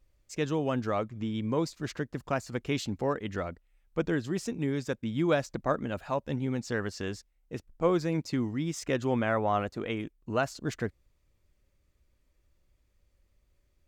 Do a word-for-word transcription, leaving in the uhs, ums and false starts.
Schedule one drug, the most restrictive classification for a drug. But there's recent news that the U S Department of Health and Human Services is proposing to reschedule marijuana to a less restrictive